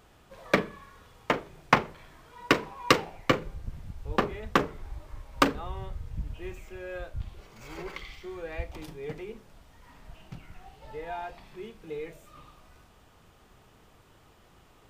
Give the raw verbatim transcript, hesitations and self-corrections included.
Okay, now this uh, wood shoe rack is ready. There are three plates.